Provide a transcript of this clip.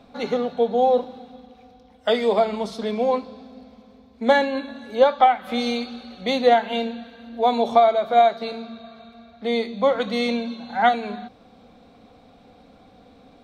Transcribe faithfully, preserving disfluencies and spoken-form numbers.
هذه القبور أيها المسلمون من يقع في بدع ومخالفات لبعد عن